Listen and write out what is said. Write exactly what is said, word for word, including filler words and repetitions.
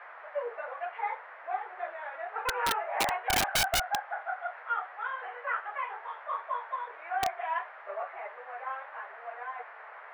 ถูกแบบว่ากระแทกว่ามันจะงานเนี่ยทำไมออกมากเลยนะจ๊ะกระแทกกับปองปองปองปองอย่างนี้เลยแกแต่ว่าแขนนัวได้ขานัวได้